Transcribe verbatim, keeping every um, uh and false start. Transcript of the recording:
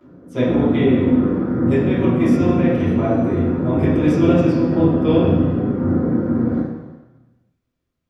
O sea, como que es mejor que sobre a que falte, aunque tres horas es un montón.